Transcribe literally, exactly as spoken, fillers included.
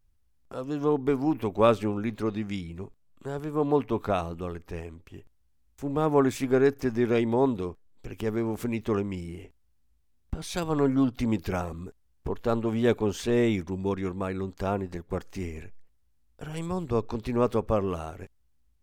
Avevo bevuto quasi un litro di vino e avevo molto caldo alle tempie. Fumavo le sigarette di Raimondo perché avevo finito le mie. Passavano gli ultimi tram, portando via con sé i rumori ormai lontani del quartiere. Raimondo ha continuato a parlare.